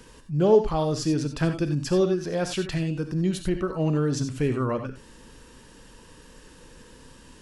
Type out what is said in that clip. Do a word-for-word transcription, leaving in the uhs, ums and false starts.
No policy is attempted until it is ascertained that the newspaper owner is in favor of it.